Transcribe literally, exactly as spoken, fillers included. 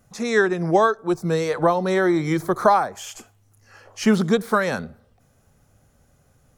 volunteered and worked with me at Rome Area Youth for Christ. She was a good friend.